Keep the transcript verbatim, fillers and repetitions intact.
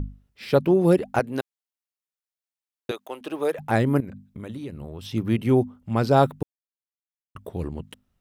شتۄہُ وُہُر عدنان تہٕ کنُتٔرہ وُہُر ایمن ملیحَن اوس یہِ ویڈیو مذاق پٲٹھۍ کھولمُت۔